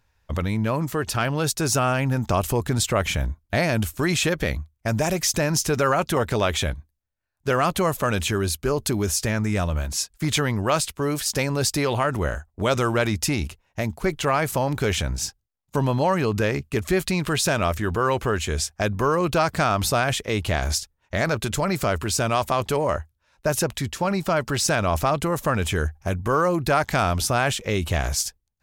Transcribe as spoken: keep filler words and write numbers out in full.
Company known for timeless design and thoughtful construction and free shipping, and that extends to their outdoor collection. Their outdoor furniture is built to withstand the elements, featuring rust-proof stainless steel hardware, weather-ready teak, and quick-dry foam cushions. For Memorial Day, get fifteen percent off your Burrow purchase at burrow.com slash ACAST and up to twenty-five percent off outdoor. That's up to twenty-five percent off outdoor furniture at burrow.com slash ACAST.